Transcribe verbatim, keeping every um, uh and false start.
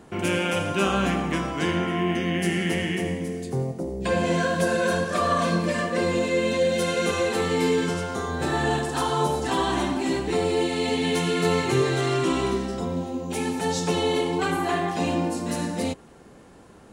Der dein Gebet, er hört dein Gebet, hört auf dein Gebet, er versteht, was dein Kind bewegt.